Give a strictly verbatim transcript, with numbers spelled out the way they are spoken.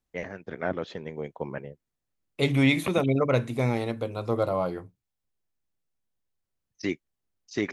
es entrenarlo sin ningún inconveniente. El jiu-jitsu también lo practican ahí en el Bernardo Caraballo. Sí, sí,